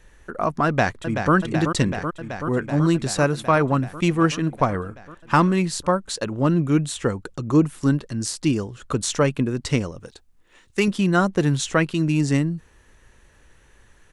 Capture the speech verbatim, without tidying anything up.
of my back to be burnt into tinder, were it only to satisfy one feverish inquirer how many sparks at one good stroke a good flint and steel could strike into the tail of it. Think ye not that in striking these in,